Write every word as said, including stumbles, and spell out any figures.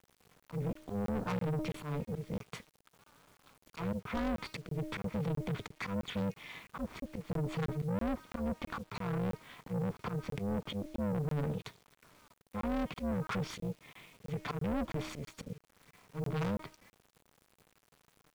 I will all identify with it. I am proud to be the President of the country whose citizens have the most political power and responsibility in the world. Direct democracy is a collaborative system, and that